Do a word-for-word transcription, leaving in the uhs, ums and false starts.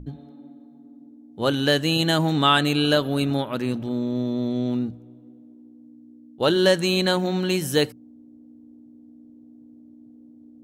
والذين هم عن اللغو معرضون والذين هم للزكاة